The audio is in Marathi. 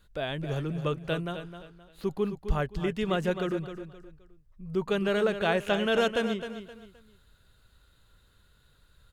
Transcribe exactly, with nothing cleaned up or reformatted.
पॅन्ट घालून बघताना चुकून फाटली ती माझ्याकडून. दुकानदाराला काय सांगणार आता मी?